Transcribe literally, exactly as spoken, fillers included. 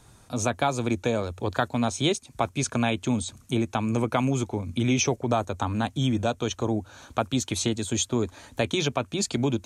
заказы в ритейле. Вот как у нас есть подписка на iTunes или там на ВК-музыку или еще куда-то там на иви точка ру, да, подписки все эти существуют. Такие же подписки будут